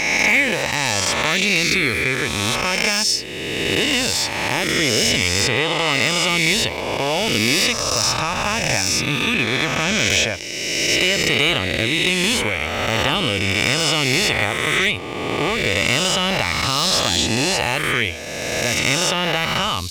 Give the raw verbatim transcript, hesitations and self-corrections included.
Podcasts is ad-free listening is available on Amazon Music. For all the music plus top podcasts, including your Prime membership. Stay up to date on everything Newsworthy by downloading the Amazon Music app for free. Or go to amazon dot com slash news ad free. That's amazon dot com